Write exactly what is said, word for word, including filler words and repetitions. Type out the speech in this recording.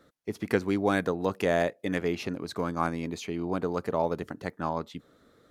it's because we wanted to look at innovation that was going on in the industry. We wanted to look at all the different technology